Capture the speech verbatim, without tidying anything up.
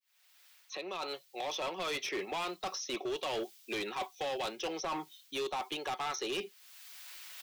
請問我想去荃灣德士古道聯合貨運中心，要搭邊架巴士？